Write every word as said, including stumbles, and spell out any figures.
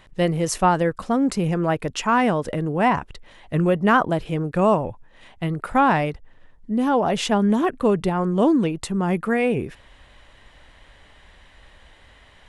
Then his father clung to him like a child and wept, and would not let him go, and cried, "Now I shall not go down lonely to my grave."